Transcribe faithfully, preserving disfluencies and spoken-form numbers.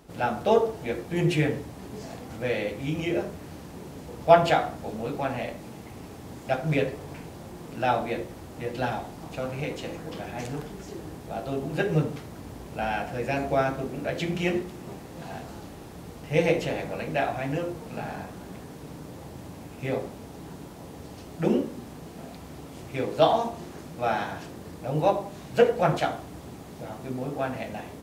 làm tốt việc tuyên truyền về ý nghĩa quan trọng của mối quan hệ, đặc biệt Lào Việt, Việt Lào cho thế hệ trẻ của cả hai nước. Và tôi cũng rất mừng là thời gian qua tôi cũng đã chứng kiến thế hệ trẻ của lãnh đạo hai nước là hiểu đúng, hiểu rõ và đóng góp rất quan trọng vào cái mối quan hệ này.